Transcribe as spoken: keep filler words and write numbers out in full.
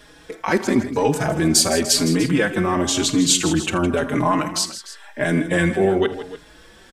I think both have insights, and maybe economics just needs to return to economics, and and or what